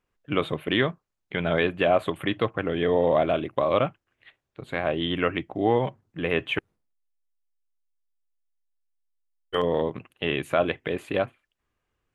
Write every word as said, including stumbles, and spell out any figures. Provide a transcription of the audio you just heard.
lo sofrío, y una vez ya sofritos, pues lo llevo a la licuadora. Entonces ahí los licúo, les echo eh, sal, especias